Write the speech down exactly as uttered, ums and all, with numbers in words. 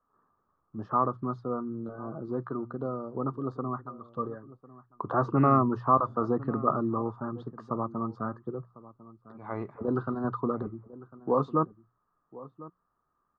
مش هعرف مثلا اذاكر وكده، وانا في اولى ثانوي احنا بنختار يعني. كنت حاسس ان انا مش هعرف اذاكر بقى اللي هو فاهم ست سبع تمن ساعات كده. دي حقيقة. ده اللي خلاني ادخل ادبي. واصلا